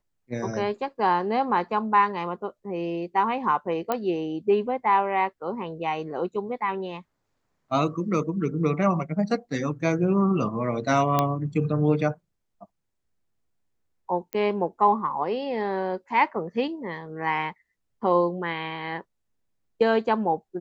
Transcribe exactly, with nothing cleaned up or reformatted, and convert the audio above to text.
Ok, Rồi. chắc là nếu mà trong ba ngày mà tôi thì tao thấy hợp thì có gì đi với tao ra cửa hàng giày lựa chung với tao nha. Ờ cũng được cũng được cũng được, nếu mà mày cảm thấy thích thì ok cứ lựa rồi tao ờ, đi chung tao mua cho. Ok, một câu hỏi ờ, khá cần thiết nè là thường mà chơi trong một